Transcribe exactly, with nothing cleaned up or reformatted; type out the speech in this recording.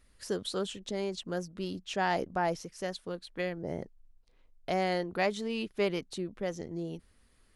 Some social change must be tried by successful experiment and gradually fit it to present need.